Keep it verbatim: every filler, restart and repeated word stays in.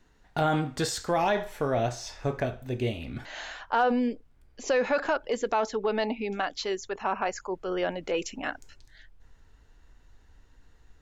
Um, describe for us Hookup the game. Um, so Hookup is about a woman who matches with her high school bully on a dating app.